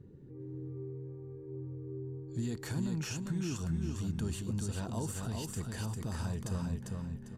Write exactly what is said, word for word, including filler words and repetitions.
Wir können spüren, wie durch unsere aufrechte Körperhaltung